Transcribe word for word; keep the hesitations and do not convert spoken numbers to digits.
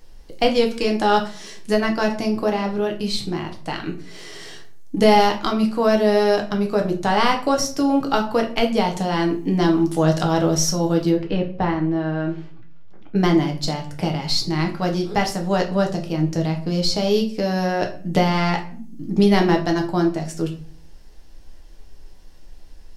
Egyébként a zenekart én korábbról ismertem. De amikor, amikor mi találkoztunk, akkor egyáltalán nem volt arról szó, hogy ők éppen menedzsert keresnek, vagy így persze volt, voltak ilyen törekvéseik, de mi nem ebben a kontextusban